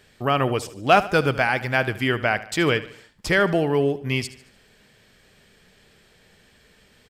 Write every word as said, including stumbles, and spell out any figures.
runner was left of the bag and had to veer back to it. Terrible rule. Needs